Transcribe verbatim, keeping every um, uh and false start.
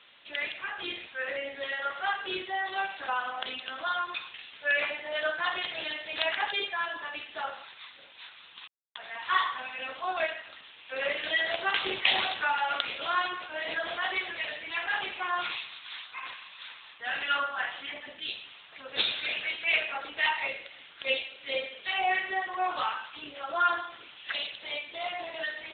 Three puppies, three little puppies, and we're crawling along. Three little puppies, we're going to sing our puppy song, puppy song. On our hat, and we're going to go forward. Three little puppies, and we're crawling along. Three little puppies, we're going to sing our puppy song. Then we're going to go flat, hands and feet. So we're going to be great, great, great, puppy backwards. Great, big stairs, and we're walking along.